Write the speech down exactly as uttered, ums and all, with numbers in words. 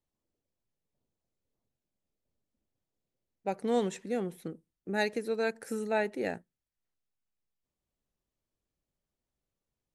Bak ne olmuş biliyor musun? Merkez olarak Kızılay'dı ya.